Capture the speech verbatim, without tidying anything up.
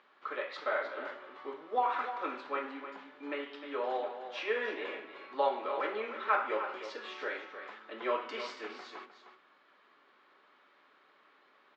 could experiment with what happens when you make your journey longer, when you have your piece of string and your distance